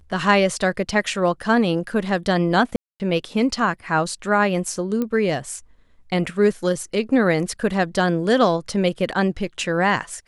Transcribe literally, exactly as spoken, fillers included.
The highest architectural cunning could have done nothing to make Hintock House dry and salubrious, and ruthless ignorance could have done little to make it unpicturesque.